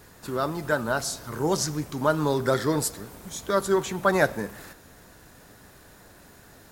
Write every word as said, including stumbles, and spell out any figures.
Вам не до нас. Розовый туман молодоженства. Ситуация, в общем, понятная.